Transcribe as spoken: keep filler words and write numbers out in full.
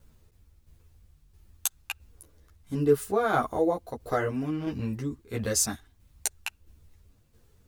Ndefua a ɔwɔ kwakwarmu no ndu edasa.